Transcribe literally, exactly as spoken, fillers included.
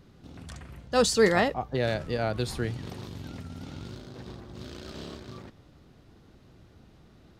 That was three, right? Uh, yeah, yeah, there's three.